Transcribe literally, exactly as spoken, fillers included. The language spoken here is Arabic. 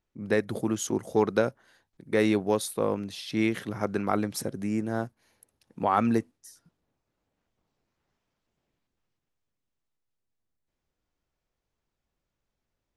بداية دخول السوق الخردة، جاي بواسطة من الشيخ لحد المعلم سردينة. معاملة.